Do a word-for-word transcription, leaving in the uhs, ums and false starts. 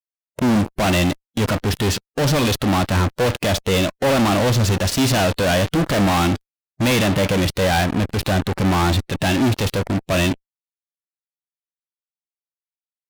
kumppanin, joka pystyisi osallistumaan tähän podcastiin, olemaan osa sitä sisältöä ja tukemaan meidän tekemistä, ja me pystytään tukemaan sitten tämän yhteistyökumppanin